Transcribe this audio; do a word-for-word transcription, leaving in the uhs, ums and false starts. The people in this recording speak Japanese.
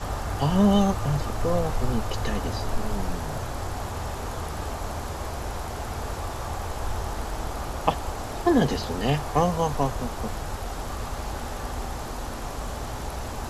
ああ、あそこは、うん、行きたいです。うん。あ、そうなんですね。ああ、はははは。